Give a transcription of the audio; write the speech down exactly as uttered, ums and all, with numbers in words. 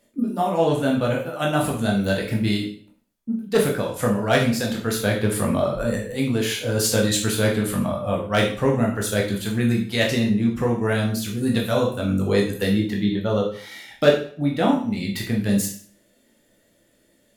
not all of them, but enough of them that it can be difficult from a writing center perspective, from a English uh, studies perspective, from a, a writing program perspective, to really get in new programs, to really develop them in the way that they need to be developed. But we don't need to convince